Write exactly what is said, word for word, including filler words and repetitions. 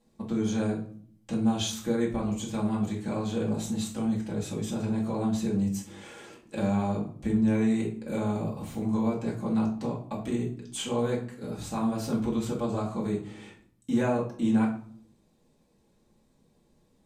protože ten náš skvělý pan učitel nám říkal, že vlastně stromy, které jsou vysazené kolem silnic, by měly fungovat jako na to, aby člověk sám ve svém půdu seba záchovy jel jinak